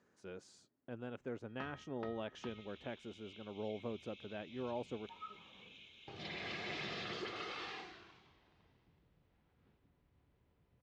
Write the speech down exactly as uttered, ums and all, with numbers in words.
Texas, and then if there's a national election where Texas is going to roll votes up to that, you're also... Re-